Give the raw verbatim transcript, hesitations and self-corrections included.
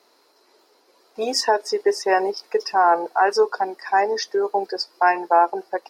Dies hat sie bisher nicht getan, also kann keine Störung des freien Warenverkehrs